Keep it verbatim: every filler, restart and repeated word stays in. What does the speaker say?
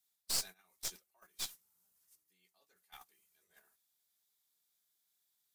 sent out to the parties. The other copy in there